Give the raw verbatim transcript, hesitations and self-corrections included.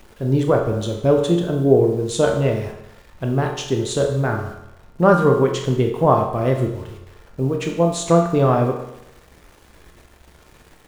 and these weapons are belted and worn with a certain air and matched in a certain manner, neither of which can be acquired by everybody, and which at once strike the eye of a